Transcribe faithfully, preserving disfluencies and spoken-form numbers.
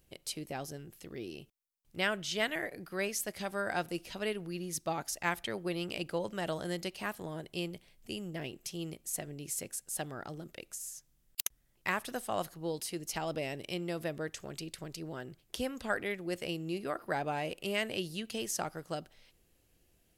two thousand three. Now, Jenner graced the cover of the coveted Wheaties box after winning a gold medal in the decathlon in the nineteen seventy-six Summer Olympics. After the fall of Kabul to the Taliban in November twenty twenty-one, Kim partnered with a New York rabbi and a U K soccer club